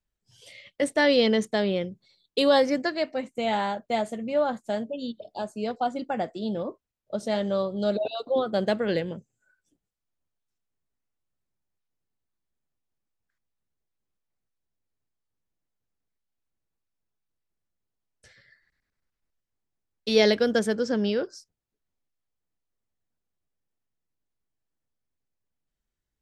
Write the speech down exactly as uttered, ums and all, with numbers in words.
Está bien, está bien. Igual siento que pues te ha, te ha servido bastante y ha sido fácil para ti, ¿no? O sea, no, no lo veo como tanta problema. ¿Y ya le contaste a tus amigos?